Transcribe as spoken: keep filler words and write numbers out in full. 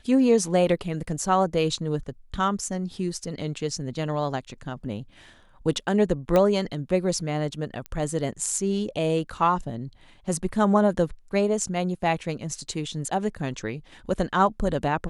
A few years later came the consolidation with the Thomson-Houston interest in the General Electric Company, which under the brilliant and vigorous management of President C A Coffin has become one of the greatest manufacturing institutions of the country, with an output of